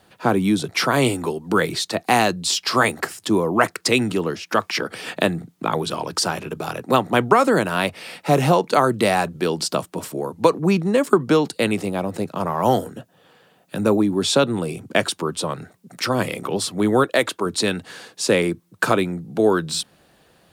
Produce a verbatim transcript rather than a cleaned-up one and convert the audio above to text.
how to use a triangle brace to add strength to a rectangular structure, and I was all excited about it. Well, my brother and I had helped our dad build stuff before, but we'd never built anything, I don't think, on our own. And though we were suddenly experts on triangles, we weren't experts in, say, cutting boards